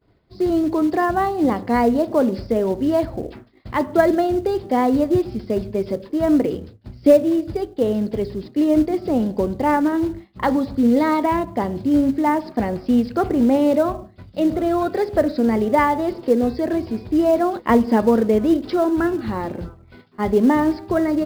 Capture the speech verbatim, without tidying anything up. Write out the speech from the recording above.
Se encontraba en la calle Coliseo Viejo, actualmente calle dieciséis de septiembre. Se dice que entre sus clientes se encontraban Agustín Lara, Cantinflas, Francisco primero, entre otras personalidades que no se resistieron al sabor de dicho manjar. Además, con la